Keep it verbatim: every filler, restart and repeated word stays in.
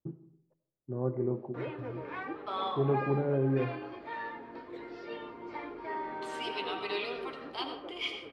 No, qué loco, qué locura la vida. Sí, bueno, pero lo importante